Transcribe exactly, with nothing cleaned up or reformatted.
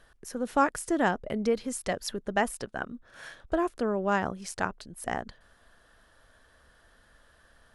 So the fox stood up and did his steps with the best of them, but after a while he stopped and said,